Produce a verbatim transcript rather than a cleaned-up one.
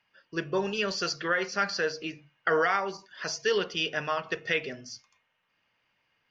Libonius's great success aroused hostility among the pagans.